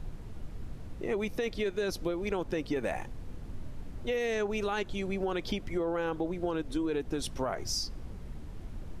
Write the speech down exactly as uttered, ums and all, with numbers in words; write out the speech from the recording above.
Yeah, we think you're this, but we don't think you're that. Yeah, we like you. We want to keep you around, but we want to do it at this price.